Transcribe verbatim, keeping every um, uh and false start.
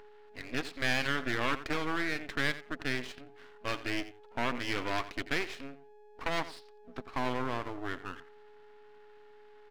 In this manner, the artillery and transportation of the Army of Occupation crossed the Colorado River.